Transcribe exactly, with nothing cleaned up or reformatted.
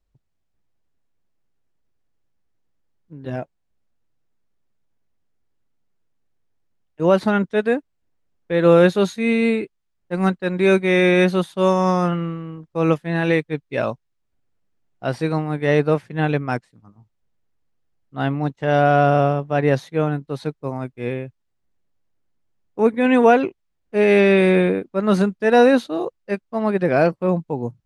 Ya. Igual son entrete, pero eso sí, tengo entendido que esos son con los finales scripteados. Así como que hay dos finales máximos, ¿no? No hay mucha variación, entonces como que, como que uno igual, eh, cuando se entera de eso, es como que te caga el juego un poco.